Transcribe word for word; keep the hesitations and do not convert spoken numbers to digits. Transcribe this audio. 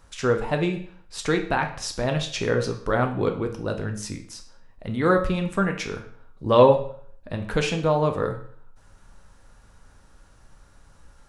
Mixture of heavy, straight-backed Spanish chairs of brown wood with leathern seats, and European furniture, low and cushioned all over.